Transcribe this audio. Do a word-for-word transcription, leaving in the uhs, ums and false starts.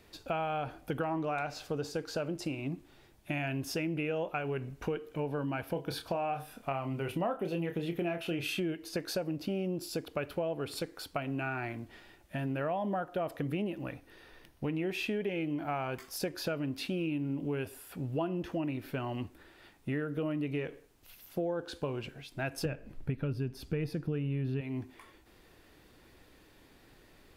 Uh, the ground glass for the six seventeen, and same deal, I would put over my focus cloth. Um, there's markers in here because you can actually shoot six seventeen, six by twelve, or six by nine, and they're all marked off conveniently. When you're shooting uh, six seventeen with one twenty film, you're going to get four exposures. That's it, because it's basically using